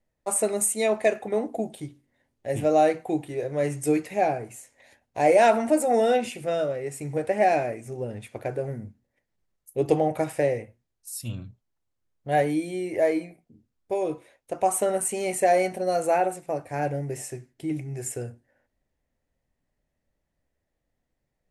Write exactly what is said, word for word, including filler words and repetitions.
passando assim, "Ah, eu quero comer um cookie." Aí você vai lá e cookie, é mais dezoito reais. Aí, ah, vamos fazer um lanche? Vamos. Aí é cinquenta reais o lanche pra cada um. Ou tomar um café. Sim. Aí, aí, pô, tá passando assim, aí você aí entra nas áreas e fala, caramba, esse, que lindo essa.